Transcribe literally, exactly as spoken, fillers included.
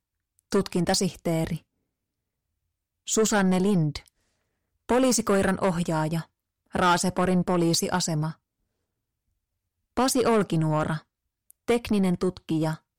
Tutkintasihteeri. Susanne Lind. Poliisikoiran ohjaaja. Raaseporin poliisiasema. Pasi Olkinuora. Tekninen tutkija.